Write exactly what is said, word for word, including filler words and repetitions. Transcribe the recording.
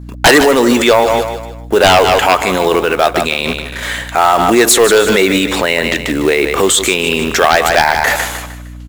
I didn't want to leave y'all without talking a little bit about the game. Um, we had sort of maybe planned to do a post-game drive-back